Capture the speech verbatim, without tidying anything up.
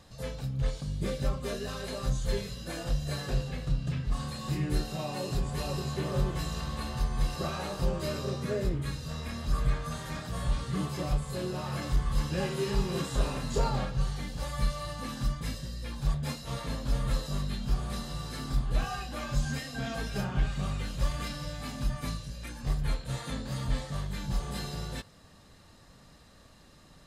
He don't realize our street madman. He recalls his mother's words, crime will never pay. You cross the line, then you will stop.